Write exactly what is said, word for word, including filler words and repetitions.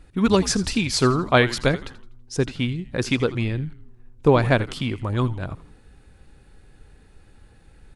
"You would like some tea, sir, I expect," said he, as he let me in, though I had a key of my own now.